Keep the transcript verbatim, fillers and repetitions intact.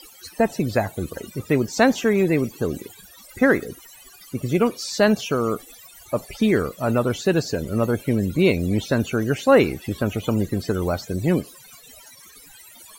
That's exactly right. If they would censor you, they would kill you. Period. Because you don't censor a peer, another citizen, another human being. You censor your slaves. You censor someone you consider less than human.